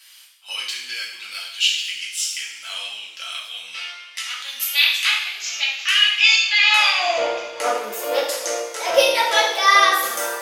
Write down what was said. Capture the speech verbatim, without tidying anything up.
Heute in der Gute-Nacht-Geschichte geht's genau darum. Ab ins Bett, ab ins Bett, ab ins Bett! Ab ins Bett, der Kinderpodcast!